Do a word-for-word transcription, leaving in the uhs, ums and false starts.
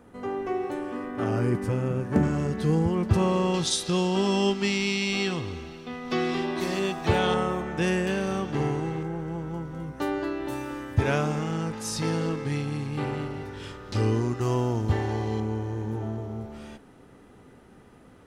Hai pagato il posto mio, che grande amore, grazie mi dono.